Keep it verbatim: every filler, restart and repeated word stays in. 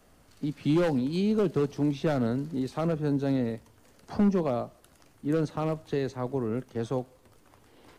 이 비용, 이익을 더 중시하는 이 산업 현장의 풍조가 이런 산업재해 사고를 계속